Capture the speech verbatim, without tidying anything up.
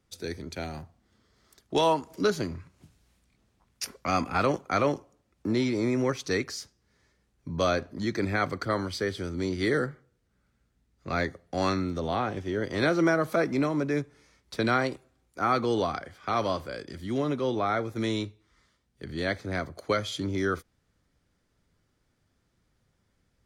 steak and towel. Well, listen, um, I don't, I don't need any more steaks, but you can have a conversation with me here, like on the live here. And as a matter of fact, you know what I'm going to do tonight? I'll go live. How about that? If you want to go live with me, if you actually have a question here,